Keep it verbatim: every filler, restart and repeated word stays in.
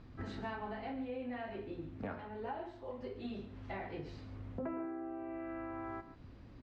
Dus we gaan van de M J naar de I. Ja. En we luisteren of de I er is.